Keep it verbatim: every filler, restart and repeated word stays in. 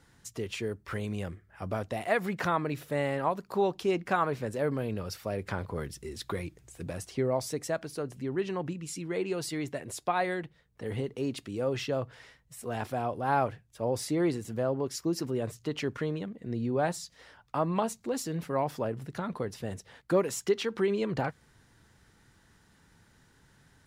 Stitcher Premium. How about that? Every comedy fan, all the cool kid comedy fans, everybody knows Flight of Conchords is great. It's the best. Here are all six episodes of the original B B C radio series that inspired their hit H B O show. It's Laugh Out Loud. It's a whole series. It's available exclusively on Stitcher Premium in the U S. A must listen for all Flight of the Conchords fans. Go to Stitcher Premium dot com.